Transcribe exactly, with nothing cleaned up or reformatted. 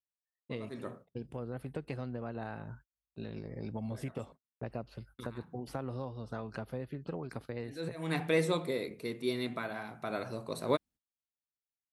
Eh, Portafiltro. el portafiltro que es donde va la, el, el La cápsula. bomboncito, la cápsula. O sea que puedo usar los dos, o sea, o el café de filtro o el café Entonces este. es un expreso que, que tiene para, para las dos cosas. Bueno,